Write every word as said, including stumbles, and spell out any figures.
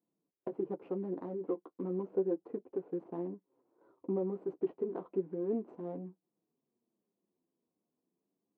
Also, ich habe schon den Eindruck, man muss da der Typ dafür sein und man muss es bestimmt auch gewöhnt sein.